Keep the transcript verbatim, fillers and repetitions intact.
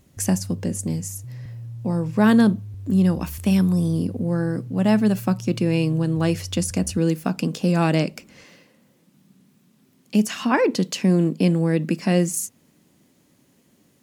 successful business or run a, you know, a family or whatever the fuck you're doing when life just gets really fucking chaotic, it's hard to tune inward because